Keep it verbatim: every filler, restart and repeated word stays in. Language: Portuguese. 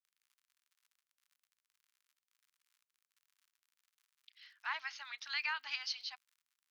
Ai, vai ser muito legal, daí a gente